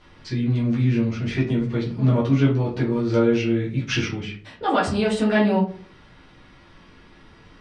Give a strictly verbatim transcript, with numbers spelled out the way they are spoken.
Czyli mnie mówili, że muszą świetnie wypaść na maturze, bo od tego zależy ich przyszłość. No właśnie, i o ściąganiu